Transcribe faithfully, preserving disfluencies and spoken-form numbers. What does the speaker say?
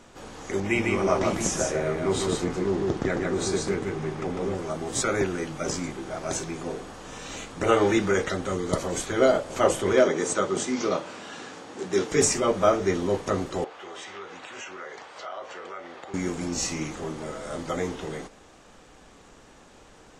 E un vino alla pizza è il nostro spettacolo, piangono sempre per me, il pomodoro, la mozzarella e il basilico, la base di cola. Il brano libero è cantato da Fausto, Fausto Leale, che è stato sigla del Festival Bar dell'ottantotto, sigla di chiusura, che tra l'altro è l'anno in cui io vinsi con Andamento Lento.